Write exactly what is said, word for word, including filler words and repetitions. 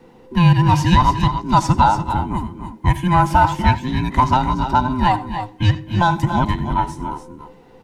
Diğeri nasıl yaptı, nasıl dağıttı? Ve finansal sürekliliğini kazanmadı tanımlayan bir mantık modeli aslında.